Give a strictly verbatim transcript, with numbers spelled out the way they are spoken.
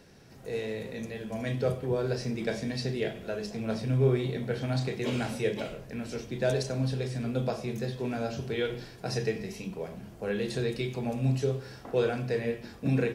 Eh, en el momento actual las indicaciones serían la de estimulación V O I en personas que tienen una cierta edad. En nuestro hospital estamos seleccionando pacientes con una edad superior a setenta y cinco años, por el hecho de que como mucho podrán tener un requerimiento